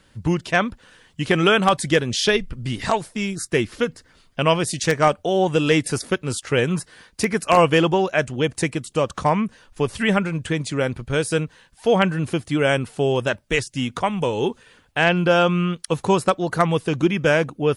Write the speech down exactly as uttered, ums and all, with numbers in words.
Bootcamp. You can learn how to get in shape, be healthy, stay fit, and obviously check out all the latest fitness trends. Tickets are available at web tickets dot com for three hundred twenty rand per person, four hundred fifty rand for that bestie combo. And, um, of course, that will come with a goodie bag with